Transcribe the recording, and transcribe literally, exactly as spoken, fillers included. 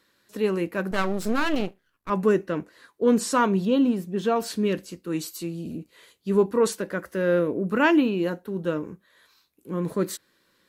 Стрелы, когда узнали об этом, он сам еле избежал смерти. То есть его просто как-то убрали оттуда. Он хоть